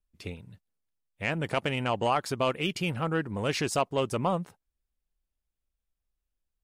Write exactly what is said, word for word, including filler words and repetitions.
eighteen. And the company now blocks about eighteen hundred malicious uploads a month.